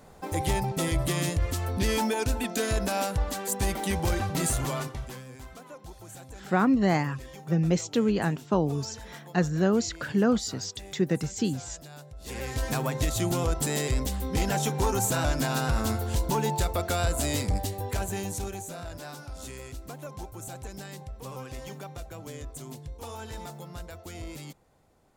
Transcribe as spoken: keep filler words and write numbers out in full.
Again, again, Nimeruditena, sticky boy, this one. From there, the mystery unfolds as those closest to the deceased